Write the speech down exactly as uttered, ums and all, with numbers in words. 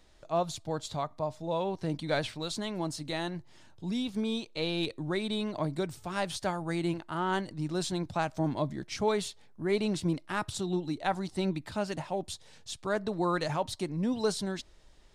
of Sports Talk Buffalo. Thank you guys for listening. Once again, leave me a rating or a good five-star rating on the listening platform of your choice. Ratings mean absolutely everything because it helps spread the word. It helps get new listeners